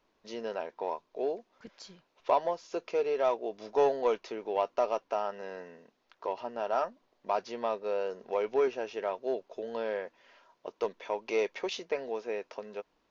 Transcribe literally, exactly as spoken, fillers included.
뭔지는 알 것 같고, 그치. 파머스 캐리라고 무거운 걸 들고 왔다 갔다 하는 거 하나랑, 마지막은 월볼샷이라고 공을 어떤 벽에 표시된 곳에 던져